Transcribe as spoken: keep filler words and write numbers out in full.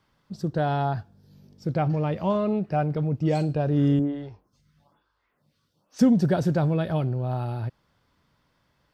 sudah sudah mulai on, dan kemudian dari Zoom juga sudah mulai on. Wah.